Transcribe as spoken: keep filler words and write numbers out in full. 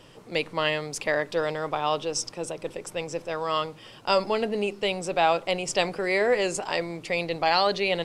make Mayim's character a neurobiologist because I could fix things if they're wrong. Um, one of the neat things about any STEM career is I'm trained in biology and